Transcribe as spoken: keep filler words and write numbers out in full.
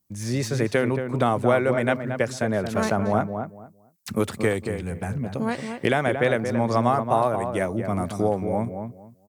dit, ça, ça a été un autre coup d'envoi, là, maintenant plus personnel face à moi. Autre que, que le band, mettons. Ouais, ouais. Et là, elle m'appelle, elle me dit, mon drummer part avec Garou pendant trois mois.